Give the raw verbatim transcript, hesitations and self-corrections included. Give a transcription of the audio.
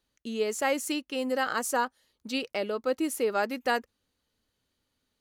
ESIC केंद्रां आसा जीं ॲलोपथी सेवा दितात?